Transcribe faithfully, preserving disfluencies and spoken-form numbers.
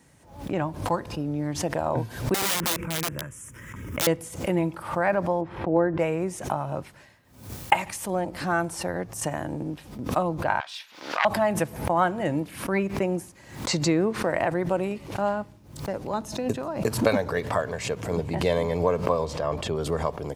you know, fourteen years ago. We want to be part of this. It's an incredible four days of excellent concerts and, oh gosh, all kinds of fun and free things to do for everybody uh, that wants to enjoy. It's been a great partnership from the beginning, and what it boils down to is we're helping the